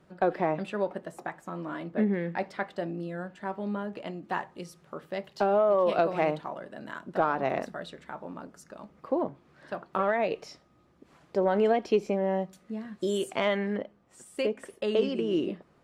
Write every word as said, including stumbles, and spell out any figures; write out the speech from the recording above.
Okay. I'm sure we'll put the specs online, but mm-hmm. I tucked a mirror travel mug, and that is perfect. Oh, you can't okay. go any taller than that. Though, Got it. As far as your travel mugs go. Cool. So. All right. DeLonghi Latissima. Yes. E N six eighty.